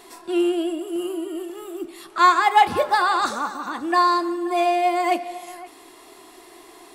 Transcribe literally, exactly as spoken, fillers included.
음, 아라리가 났네.